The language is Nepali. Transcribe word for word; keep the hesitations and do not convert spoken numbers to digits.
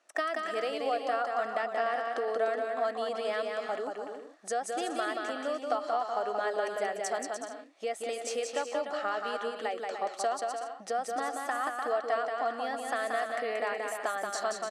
का धेरैवटा अण्डाकार तोरण अनि र्याम्पहरू जसले माथिल्लो तहहरूमा लैजान्छन्। यसले क्षेत्रको भावी रूपलाई थप्छ, जसमा सातवटा अन्य साना क्रीडा स्थान छन्।